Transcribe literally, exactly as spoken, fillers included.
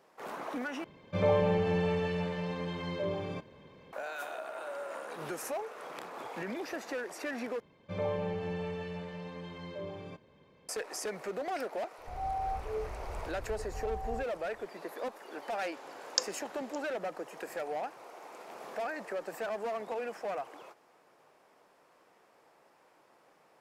Imagine euh, de fond, les mouches, si elles, si elles gigotent. C'est un peu dommage, quoi. Là, tu vois, c'est sur le posé là-bas que tu t'es fait. Hop, pareil. C'est sur ton posé là-bas que tu te fais avoir. Hein. Pareil, tu vas te faire avoir encore une fois là.